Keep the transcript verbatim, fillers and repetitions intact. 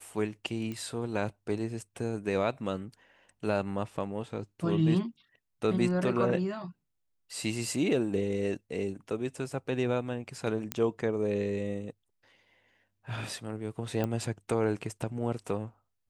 fue el que hizo las pelis estas de Batman, las más famosas. ¿Tú has vis- Oye, tú has menudo visto la de... recorrido. Sí, sí, sí, el de... el- ¿Tú has visto esa peli de Batman en que sale el Joker de... Ah, se me olvidó cómo se llama ese actor, el que está muerto.